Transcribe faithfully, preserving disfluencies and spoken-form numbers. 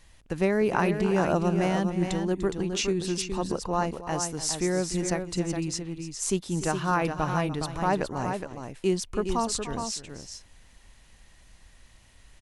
The very idea of a man who deliberately chooses public life as the sphere of his activities, seeking to hide behind his private life, is preposterous.